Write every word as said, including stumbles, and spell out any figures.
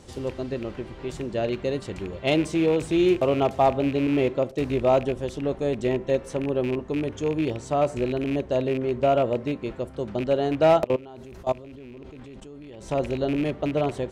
फैसलो कंदे नोटिफिकेशन जारी करे छॾियो आहे। एन सी ओ सी कोरोना पाबंदियुनि में हिकु हफ़्ते जी बाद जो फ़ैसिलो कयो, जंहिं तहत समूरे मुल्क में चोवीह हसास ज़िलनि में तइलीमी इदारा वधीक हिकु हफ़्तो बंदि रहंदा। कोरोना जूं पाबंदियूं मुल्क जे चोवीह हसास ज़िलनि में पंद्रहं